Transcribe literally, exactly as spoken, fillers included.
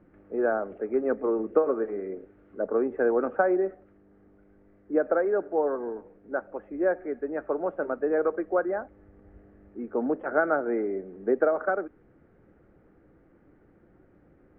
era un pequeño productor de la provincia de Buenos Aires, y atraído por las posibilidades que tenía Formosa en materia agropecuaria y con muchas ganas de, de trabajar,